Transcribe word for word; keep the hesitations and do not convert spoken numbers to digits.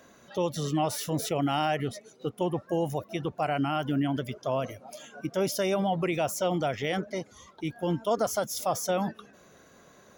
todos os nossos funcionários, de todo o povo aqui do Paraná, de União da Vitória. Então isso aí é uma obrigação da gente e com toda a satisfação